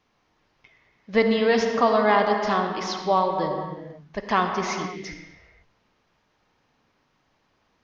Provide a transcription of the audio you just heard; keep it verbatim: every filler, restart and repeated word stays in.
The nearest Colorado town is Walden, the county seat.